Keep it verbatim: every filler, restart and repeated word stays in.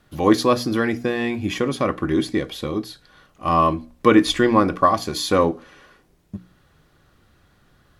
voice lessons or anything. He showed us how to produce the episodes, um, but it streamlined the process. So